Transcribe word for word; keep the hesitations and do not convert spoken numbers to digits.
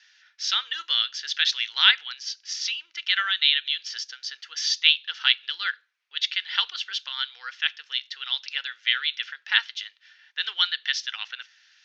Some new bugs, especially live ones, seem to get our innate immune systems into a state of heightened alert, which can help us respond more effectively to an altogether very different pathogen than the one that pissed it off in the